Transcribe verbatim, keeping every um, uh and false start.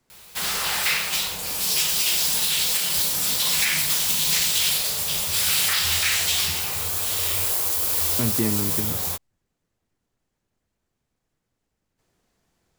Entiendo, entiendo.